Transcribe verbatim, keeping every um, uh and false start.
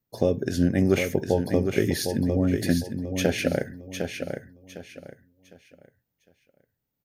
Club is an English football club based in Warrington, Cheshire, Cheshire, Cheshire, Cheshire.